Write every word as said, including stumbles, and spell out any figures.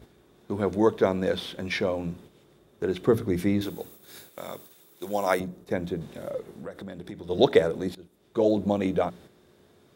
who have worked on this and shown that it's perfectly feasible. Uh, the one I tend to uh, recommend to people to look at, at least, is gold money dot com.